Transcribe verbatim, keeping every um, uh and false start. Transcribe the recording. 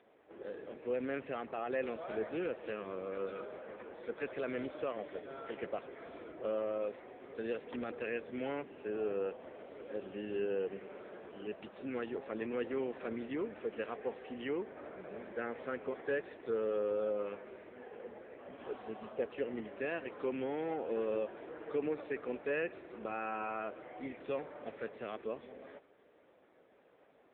Euh, on pourrait même faire un parallèle entre les deux, c'est euh, presque la même histoire en fait, quelque part. Euh, C'est-à-dire ce qui m'intéresse moins, c'est euh, les, euh, les petits noyaux, enfin les noyaux familiaux, en fait, les rapports filiaux d'un fin contexte euh, de dictature militaire et comment, euh, comment ces contextes, bah, ils sont en fait ces rapports.